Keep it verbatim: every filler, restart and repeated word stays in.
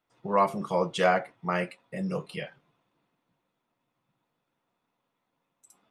were often called Jack, Mike, and Nokia.